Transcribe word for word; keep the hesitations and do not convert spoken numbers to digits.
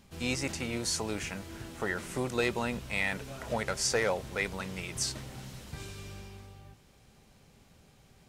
easy-to-use solution for your food labeling and point-of-sale labeling needs.